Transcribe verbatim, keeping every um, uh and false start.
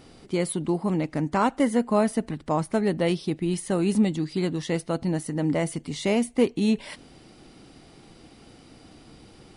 Jesu duhovne kantate za koje se pretpostavlja da ih je pisao između hiljadu šessto sedamdeset šeste i